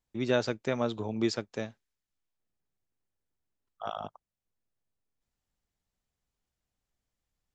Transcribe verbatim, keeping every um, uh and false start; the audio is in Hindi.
भी जा सकते हैं, मस्त घूम भी सकते हैं। हाँ।